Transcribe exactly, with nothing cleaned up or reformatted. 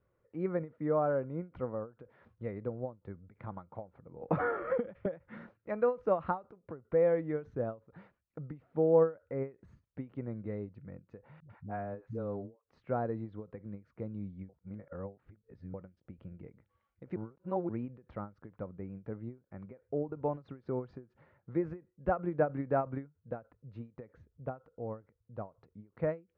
Even if you are an introvert, yeah, you don't want to become uncomfortable. And also how to prepare yourself before a speaking engagement. Uh, so what strategies, what techniques can you use in a role is important speaking gig? If you don't read the transcript of the interview and get all the bonus resources, visit w w w dot g tex dot org dot u k